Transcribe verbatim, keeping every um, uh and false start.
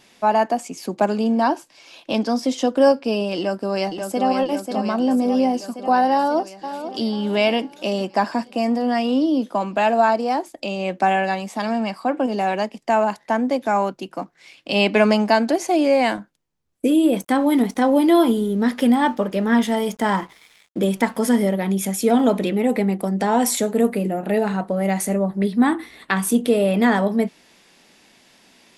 baratas y súper lindas. Entonces yo creo que lo que voy a hacer ahora es tomar la medida de esos cuadrados y ver eh, cajas que entren ahí y comprar varias eh, para organizarme mejor, porque la verdad que está bastante caótico. Eh, pero me encantó esa idea. Sí, está bueno, está bueno y más que nada porque más allá de esta, de estas cosas de organización, lo primero que me contabas, yo creo que lo re vas a poder hacer vos misma. Así que nada, vos me